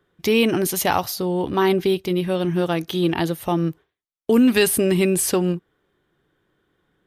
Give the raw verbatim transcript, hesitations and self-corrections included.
den, und es ist ja auch so mein Weg, den die Hörerinnen und Hörer gehen, also vom Unwissen hin zum